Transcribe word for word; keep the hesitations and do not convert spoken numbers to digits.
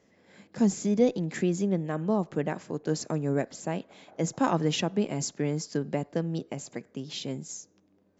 consider increasing the number of product photos on your website as part of the shopping experience to better meet expectations